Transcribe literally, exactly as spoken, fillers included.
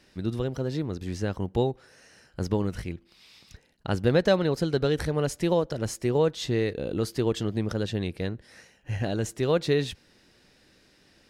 תלמדו דברים חדשים, אז בשביל זה אנחנו פה, אז בואו נתחיל. אז באמת היום אני רוצה לדבר איתכם על הסתירות, על הסתירות ש... לא סתירות שנותנים אחד לשני, כן? על הסתירות שיש